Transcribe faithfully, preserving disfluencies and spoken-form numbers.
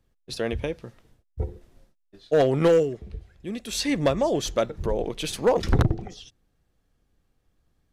Is there any paper? Oh no! You need to save my mousepad, bro. Just run.